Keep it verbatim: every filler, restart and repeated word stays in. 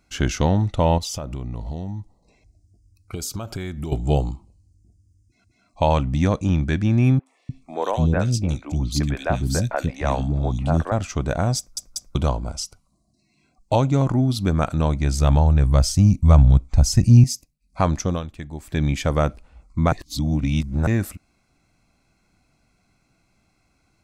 ششم تا صد و نهم قسمت دوم. حال بیا این ببینیم مراد از این روز که به لفظ الیوم مکرر شده است کدام است. آیا روز به معنای زمان وسیع و متسعی است همچنان که گفته می شود مجزوری نفل